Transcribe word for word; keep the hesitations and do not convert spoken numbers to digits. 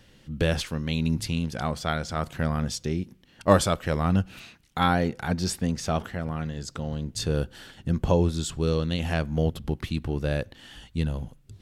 best remaining teams outside of South Carolina State or South Carolina. I, I just think South Carolina is going to impose this will, and they have multiple people that, you know,